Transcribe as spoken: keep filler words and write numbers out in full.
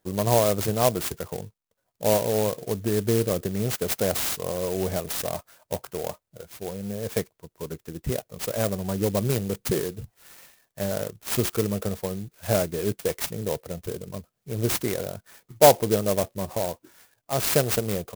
som man har över sin arbetssituation. Och, och, och det bidrar till minskad stress och ohälsa och då få en effekt på produktiviteten. Så även om man jobbar mindre tid eh, så skulle man kunna få en högre utväxling då på den tiden man investerar. Bara på grund av att man har att känna sig mer